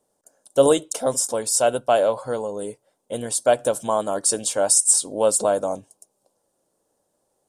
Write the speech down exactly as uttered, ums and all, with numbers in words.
The lead counsellor cited by O'Hurley in respect of Monarch's interests was lied on.